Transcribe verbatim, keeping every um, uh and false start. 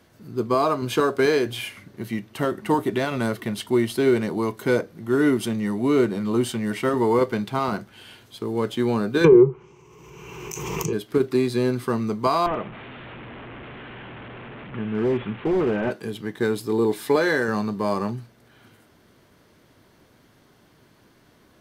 The bottom sharp edge, if you tor torque it down enough, can squeeze through, and it will cut grooves in your wood and loosen your servo up in time. So what you want to do is put these in from the bottom. And the reason for that is because the little flare on the bottom